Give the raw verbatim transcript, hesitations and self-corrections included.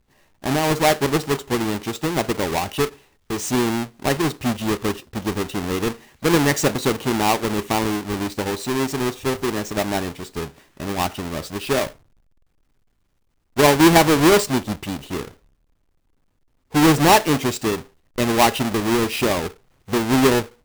And I was like, well, this looks pretty interesting. I think I'll watch it. It seemed like it was P G or P G thirteen rated. Then the next episode came out when they finally released the whole series, and it was filthy, and I said, I'm not interested in watching the rest of the show. Well, we have a real sneaky Pete here, who is not interested in watching the real show, the real